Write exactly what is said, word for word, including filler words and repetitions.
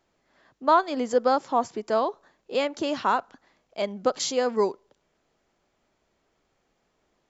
Mount Elizabeth Hospital A M K Hub and Berkshire Road